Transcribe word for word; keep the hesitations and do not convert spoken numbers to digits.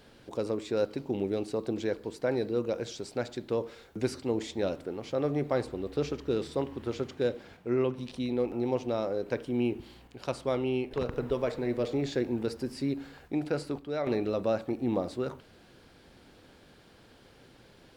Ukazał się artykuł mówiący o tym, że jak powstanie droga S szesnaście, to wyschną śniardwy. No szanowni Państwo, no troszeczkę rozsądku, troszeczkę logiki, no nie można takimi hasłami torpedować najważniejszej inwestycji infrastrukturalnej dla Warmii i Mazur.